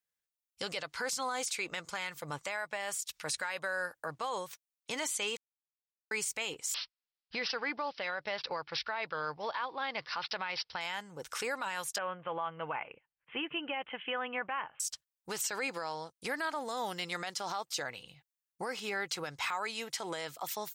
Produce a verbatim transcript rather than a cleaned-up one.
You'll get a personalized treatment plan from a therapist, prescriber, or both in a safe, free space. Your Cerebral therapist or prescriber will outline a customized plan with clear milestones along the way, so you can get to feeling your best. With Cerebral, you're not alone in your mental health journey. We're here to empower you to live a fulfilled